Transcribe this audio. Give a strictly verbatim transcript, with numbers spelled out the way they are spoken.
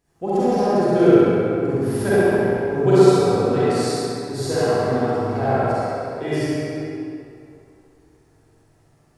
What you're trying to do with the fiddle, the whistle that makes the sound come out of the carrot is